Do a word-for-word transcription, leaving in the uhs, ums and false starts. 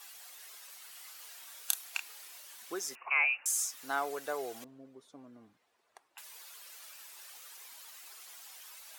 Wezi na woda wo mumu busum no.